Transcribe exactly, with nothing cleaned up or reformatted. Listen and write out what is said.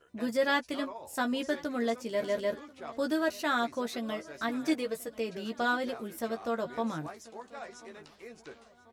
ഗുജറാത്തിലും സമീപത്തുമുള്ള ചിലർ പുതുവർഷ ആഘോഷങ്ങൾ അഞ്ച് ദിവസത്തെ ദീപാവലി ഉത്സവത്തോടൊപ്പമാണ്.